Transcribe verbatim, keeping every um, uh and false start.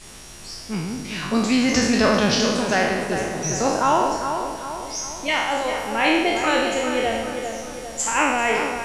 Und wie sieht es mit der Unterstützung seitens des Professors aus? Ja, also mein Betreuer bietet mir dann zahlreiche